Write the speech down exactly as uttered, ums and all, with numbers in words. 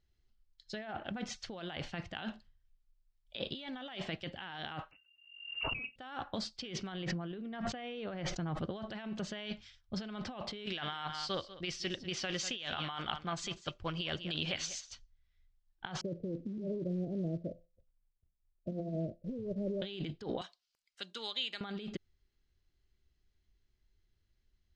Så jag har faktiskt två lifehack där. Ena lifehacket är att sitta och tills man liksom har lugnat sig och hästen har fått återhämta sig. Och sen när man tar tyglarna så visualiserar man att man sitter på en helt ny häst. Alltså typ hur har jag ridit då? För då rider man lite